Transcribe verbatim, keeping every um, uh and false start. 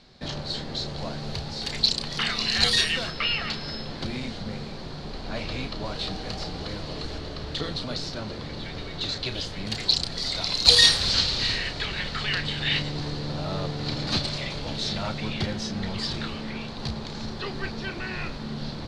Super supply. I don't have that. Believe me, I hate watching Benson railroad. Turns my stomach. Just give us the info and stop. Don't have clearance for that. Um, okay, well, it's not what Benson wants to do. Stupid tin man!